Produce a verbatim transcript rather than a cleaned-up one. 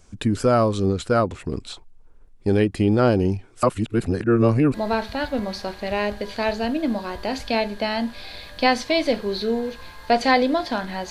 two thousand establishments. In eighteen ninety, موفق به مسافرت به سرزمین مقدس گردیدند که از فیض حضور و تعلیمات آن حضرت